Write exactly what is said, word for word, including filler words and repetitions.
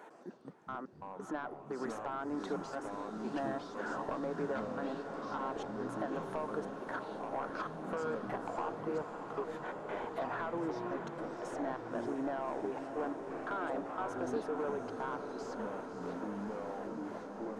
um, is not really responding to a message, or maybe there are many options, and the focus becomes more comfort and quality of life. And how do we snap that we know we have time? Hospice is a really top.